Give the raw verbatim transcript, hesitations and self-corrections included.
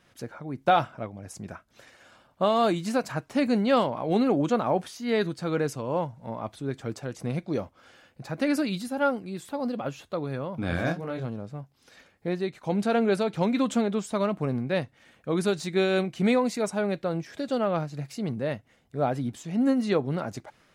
하고 있다라고 말했습니다. 어, 이 지사 자택은요, 오늘 오전 아홉 시에 도착을 해서 어, 압수수색 절차를 진행했고요. 자택에서 이 지사랑 이 수사관들이 마주쳤다고 해요. 네. 출근하기 전이라서. 이제 검찰은 그래서 경기도청에도 수사관을 보냈는데 여기서 지금 김혜경 씨가 사용했던 휴대전화가 사실 핵심인데 이거 아직 입수했는지 여부는 아직